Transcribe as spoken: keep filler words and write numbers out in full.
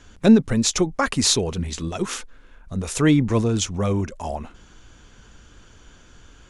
Then the prince took back his sword and his loaf, and the three brothers rode on.